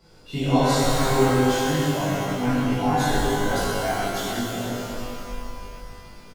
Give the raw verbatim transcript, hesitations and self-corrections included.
He also co-wrote the screenplay when he also wrote the rest of Batman's screenplay.